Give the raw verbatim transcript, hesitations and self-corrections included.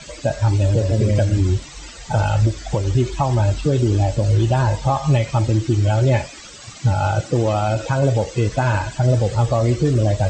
จะทำอย่างไรถึงจะมีบุคคลที่เข้ามาช่วยดูแลตรงนี้ได้เพราะในความเป็นจริงแล้วเนี่ยตัวทั้งระบบ Data ทั้งระบบอัลกอริทึมอะไรต่